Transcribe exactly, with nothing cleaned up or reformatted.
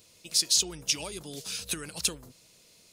makes it so enjoyable through an utter